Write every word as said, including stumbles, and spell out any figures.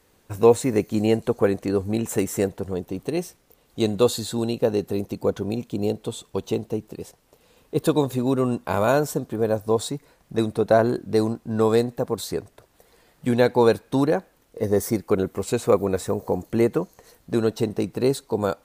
las dosis de quinientos cuarenta y dos mil seiscientos noventa y tres y en dosis única de treinta y cuatro mil quinientos ochenta y tres. Esto configura un avance en primeras dosis de un total de un noventa por ciento y una cobertura, es decir, con el proceso de vacunación completo, de un ochenta y tres coma